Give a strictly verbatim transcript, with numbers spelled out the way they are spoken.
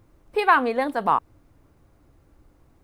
พี่บางมีเรื่องจะบอก